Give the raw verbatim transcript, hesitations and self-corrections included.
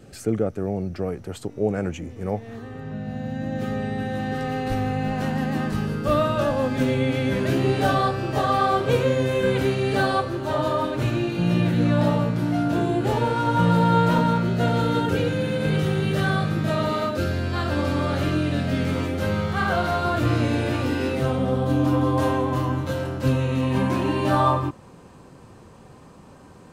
Still got their own drive, their own energy, you know.